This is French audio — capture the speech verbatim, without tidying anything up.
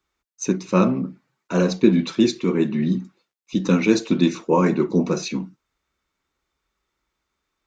Cette femme, à l'aspect du triste réduit, fit un geste d'effroi et de compassion.